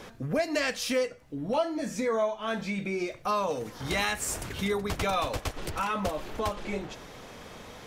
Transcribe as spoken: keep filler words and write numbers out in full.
Win that shit, one to zero on G B. Oh, yes, here we go. I'm a fucking...